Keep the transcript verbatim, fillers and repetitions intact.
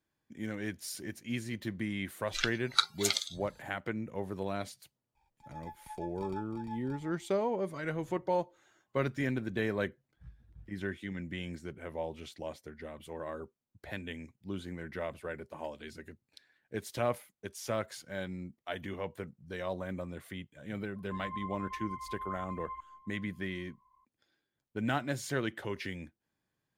you know, it's it's easy to be frustrated with what happened over the last, I don't know, four years or so of Idaho football. But at the end of the day, like, these are human beings that have all just lost their jobs or are pending losing their jobs right at the holidays. Like, it, it's tough. It sucks. And I do hope that they all land on their feet. You know, there there might be one or two that stick around, or maybe the the not necessarily coaching